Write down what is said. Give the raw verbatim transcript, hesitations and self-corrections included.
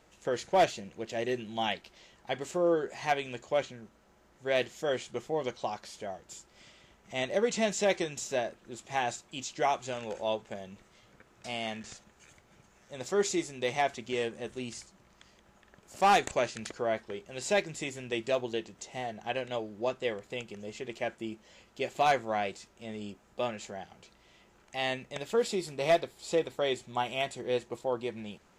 first question, which I didn't like. I prefer having the question read first before the clock starts. And every ten seconds that is passed, each drop zone will open. And in the first season, they have to give at least five questions correctly. In the second season, they doubled it to ten. I don't know what they were thinking. They should have kept the get five right in the bonus round. And in the first season, they had to say the phrase, "my answer is," before giving the